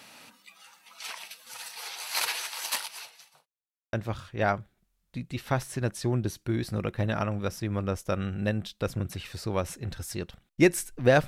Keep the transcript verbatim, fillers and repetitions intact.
einfach, ja, die, die Faszination des Bösen oder keine Ahnung, was, wie man das dann nennt, dass man sich für sowas interessiert. Jetzt werfen